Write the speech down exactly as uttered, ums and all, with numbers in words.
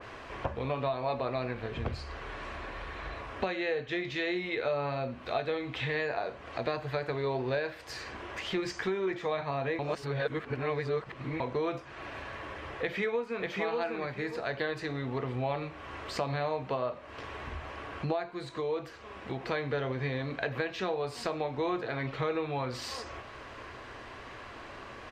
Well, not nine one, but nine infections. But yeah, G G, uh, I don't care about the fact that we all left. He was clearly try-harding. Almost we had always look not good. If he wasn't if he wasn't like this, I guarantee we would have won somehow, but Mike was good. We were playing better with him. Adventure was somewhat good, and then Conan was